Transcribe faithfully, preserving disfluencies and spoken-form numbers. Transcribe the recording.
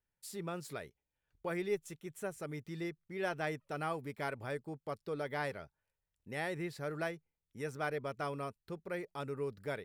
सिमन्सलाई पहिले चिकित्सा समितिले पीडादायी तनाउ विकार भएको पत्तो लगाएर न्यायाधीशहरूलाई यसबारे बताउन थुप्रै अनुरोध गरे।